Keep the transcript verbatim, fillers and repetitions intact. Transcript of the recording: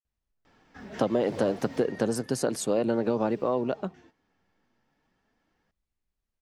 طب ما انت انت بت... انت لازم تسأل سؤال انا اجاوب عليه باه او لا.